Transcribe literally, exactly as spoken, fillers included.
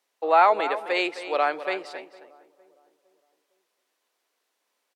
Allow me to face what I'm facing.